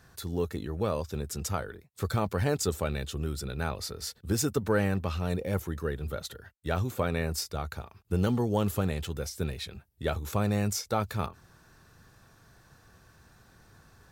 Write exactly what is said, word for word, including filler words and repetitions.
to look at your wealth in its entirety. For comprehensive financial news and analysis, visit the brand behind every great investor, yahoo finance dot com, the number one financial destination, yahoo finance dot com.